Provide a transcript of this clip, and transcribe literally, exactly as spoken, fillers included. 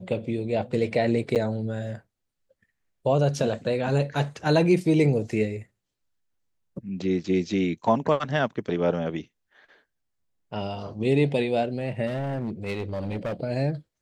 कभी होगी आपके लिए क्या लेके आऊं मैं। बहुत अच्छा लगता है, एक अलग अच- अलग ही फीलिंग होती है ये। जी जी जी। कौन कौन है आपके परिवार में अभी? आ, मेरे परिवार में है, मेरे मम्मी पापा हैं,